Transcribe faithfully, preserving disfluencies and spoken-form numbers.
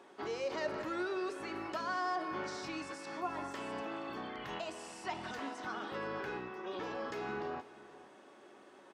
They have crucified Jesus Christ a second time.